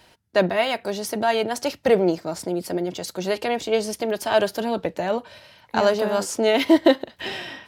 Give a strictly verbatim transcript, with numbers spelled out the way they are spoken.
tebe, jako že jsi byla jedna z těch prvních vlastně víceméně v Česku, že teďka mi přijde, že jsi s tím docela roztrhl pytel, ale že vlastně